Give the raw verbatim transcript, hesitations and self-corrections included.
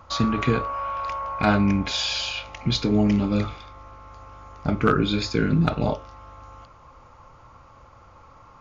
Syndicate and Mister One Another and Brit Resistor and that lot.